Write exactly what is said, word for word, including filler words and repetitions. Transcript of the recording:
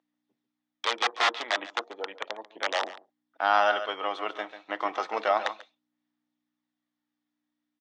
Pues yo próxima, listo, pues ahorita tengo que ir a la U. Ah, dale pues, bro, suerte. ¿Me contás cómo te va?